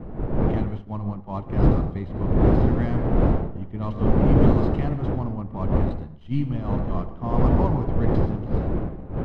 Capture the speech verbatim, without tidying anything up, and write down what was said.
Cannabis one oh one Podcast on Facebook and Instagram. You can also email us cannabis one oh one podcast at gmail dot com. I'm going with Rick Simpson.